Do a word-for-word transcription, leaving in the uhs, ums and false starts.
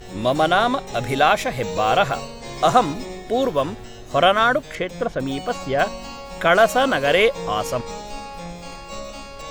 मम नाम अभिलाष हेब्बारः। अहं पूर्वं होरनाडुक्षेत्रसमीपस्य कळसनगरे आसम्।